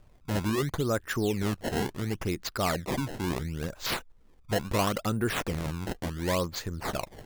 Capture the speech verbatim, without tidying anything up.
Now the intellectual nature imitates God chiefly in this, that God understands and loves himself.